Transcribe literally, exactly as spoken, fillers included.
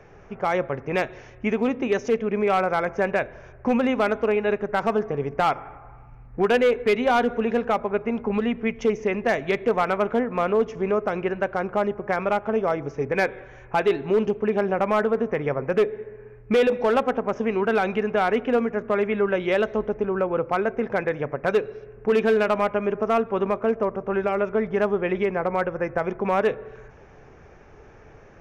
காயப்படுத்தினர். இதுகுறித்து எஸ்டேட் உரிமையாளர் அலெக்சாண்டர் குமுளி வனத்துறையினருக்கு தகவல் தெரிவித்தார். உடனே பெரியாறு புலிகள் காப்பகத்தின் குமுளி பீட்சை சேர்ந்த எட்டு வனவர்கள் மனோஜ், வினோத் அங்கிருந்த கண்காணிப்பு கேமராக்களை ஆய்வு செய்தனர். அதில் மூன்று புலிகள் நடமாடுவது தெரிய வந்தது. மேலும் கொல்லப்பட்ட பசுவின் உடல் அங்கிருந்து அரை கிலோமீட்டர் தொலைவில் உள்ள ஏலத்தோட்டத்தில் உள்ள ஒரு பள்ளத்தில் கண்டறியப்பட்டது. புலிகள் நடமாட்டம் இருப்பதால் பொதுமக்கள், தோட்ட தொழிலாளர்கள் இரவு வெளியே நடமாடுவதை தவிர்க்குமாறு